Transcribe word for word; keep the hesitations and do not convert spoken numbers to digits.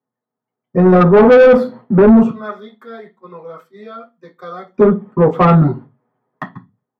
En las bóvedas vemos una rica iconografía de carácter profano.